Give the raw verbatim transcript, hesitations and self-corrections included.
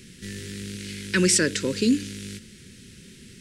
And we started talking.